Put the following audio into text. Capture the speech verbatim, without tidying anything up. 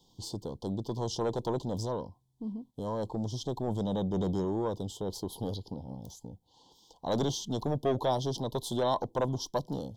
to, tak by to toho člověka tolik nevzalo. Mm-hmm. Jo, jako můžeš někomu vynadat do debilu a ten člověk se usměje a řekne, no jasně. Ale když někomu poukážeš na to, co dělá opravdu špatně,